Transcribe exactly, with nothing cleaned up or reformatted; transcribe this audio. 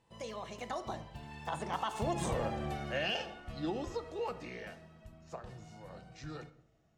对我黑个都笨，但是俺把斧子，哎，又是锅底，真是绝。